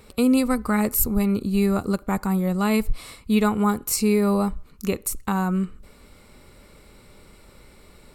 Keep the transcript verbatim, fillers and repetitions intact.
any regrets when you look back on your life. You don't want to get um